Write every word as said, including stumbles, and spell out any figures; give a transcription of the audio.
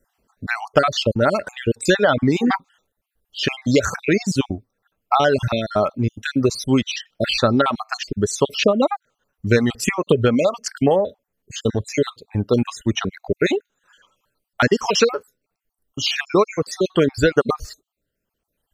באותה השנה, אני רוצה להאמין שהם יכריזו על הנינטנדו סוויץ' השנה, מתישהו בסוף שנה, והם יוציאו אותו במרץ, כמו שהם הוציאו את נינטנדו סוויץ' המקורי. אני חושב שלא יוציאו אותו עם זלדה ברף